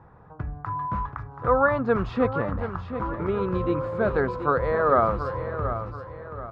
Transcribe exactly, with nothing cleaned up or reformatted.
A random chicken, me needing feathers for arrows.